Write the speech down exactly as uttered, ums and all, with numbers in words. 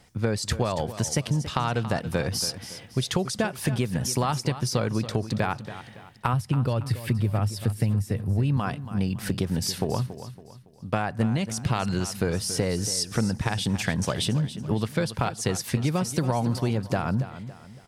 verse twelve, the second part of that verse, which talks about forgiveness. Last episode, we talked about asking God to forgive us for things that we might need forgiveness for. But the next part of this verse says, from the Passion Translation, well, the first part says, forgive us the wrongs we have done,